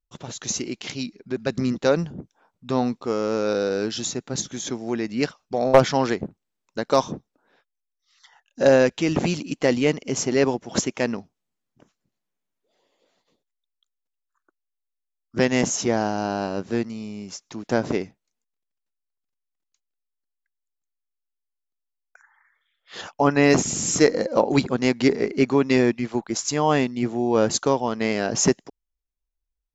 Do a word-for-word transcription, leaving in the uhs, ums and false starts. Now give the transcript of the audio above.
parce que c'est écrit b- badminton. Donc, euh, je sais pas ce que ça voulait dire. Bon, on va changer. D'accord? Euh, quelle ville italienne est célèbre pour ses canaux? Venezia, Venise, tout à fait. On est, c'est- oh, oui, on est ég- égaux au niveau question et niveau euh, score, on est euh, sept